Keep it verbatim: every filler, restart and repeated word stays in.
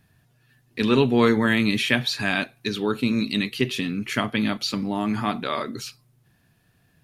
A little boy wearing a chef's hat is working in a kitchen chopping up some long hot dogs.